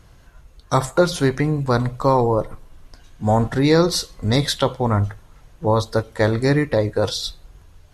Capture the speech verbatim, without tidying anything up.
After sweeping Vancouver, Montreal's next opponent was the Calgary Tigers.